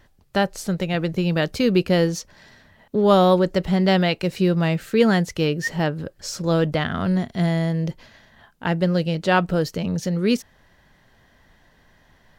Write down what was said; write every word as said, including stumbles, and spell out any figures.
That's something I've been thinking about too, because, well, with the pandemic, a few of my freelance gigs have slowed down, and I've been looking at job postings and re-